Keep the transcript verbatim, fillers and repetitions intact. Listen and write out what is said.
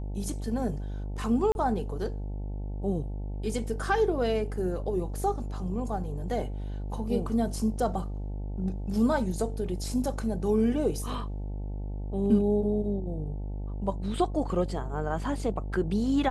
이집트는 박물관이 있거든? 어, 이집트 카이로에 그 어, 역사관 박물관이 있는데 거기에 어, 그냥 진짜 막 무- 문화 유적들이 진짜 그냥 널려 있어. 응. 오, 막 무섭고 그러진 않아. 나 사실 막 그 미이랑